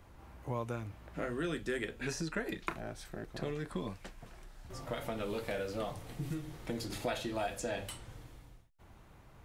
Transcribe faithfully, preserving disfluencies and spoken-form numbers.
Well done. I really dig it. This is great. Yeah, that's very cool. Totally cool. It's quite fun to look at as well. Things with flashy lights, eh?